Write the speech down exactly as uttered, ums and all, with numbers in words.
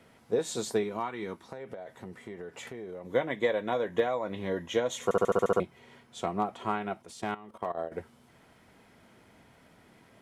This is the audio playback computer too. I'm going to get another Dell in here just for me, so I'm not tying up the sound card.